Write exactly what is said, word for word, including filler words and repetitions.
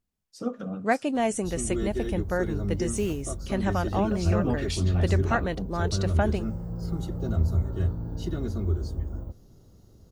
Recognizing the significant burden the disease can have on all New Yorkers, the department launched a funding.